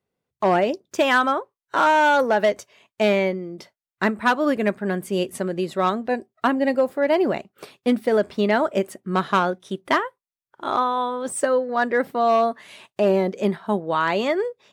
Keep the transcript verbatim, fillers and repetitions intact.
Oi, te amo. Ah, love it. And I'm probably going to pronunciate some of these wrong, but I'm going to go for it anyway. In Filipino, it's mahal kita. Oh, so wonderful. And in Hawaiian,